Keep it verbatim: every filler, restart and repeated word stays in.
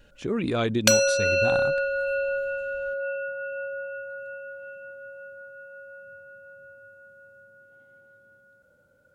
Surely I did not say that.